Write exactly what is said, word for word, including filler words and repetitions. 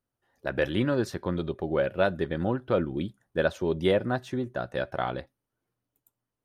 La Berlino del secondo dopoguerra deve molto a lui della sua odierna civiltà teatrale.